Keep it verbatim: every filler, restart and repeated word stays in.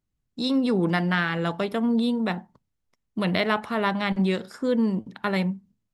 ยิ่งอยู่นานๆเราก็ต้องยิ่งแบบเหมือนได้รับพลังงานเยอะขึ้นอะไร